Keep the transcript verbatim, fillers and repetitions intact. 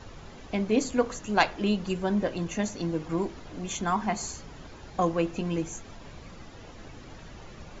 And this looks likely given the interest in the group, which now has a waiting list.